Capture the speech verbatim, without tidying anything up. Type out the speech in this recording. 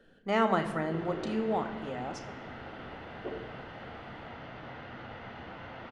Now, my friend, what do you want? He asked.